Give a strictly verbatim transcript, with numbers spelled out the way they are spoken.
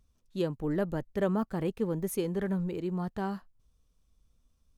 என் புள்ள பத்திரமா கரைக்கு வந்து சேர்ந்துறணும் மேரி மாதா.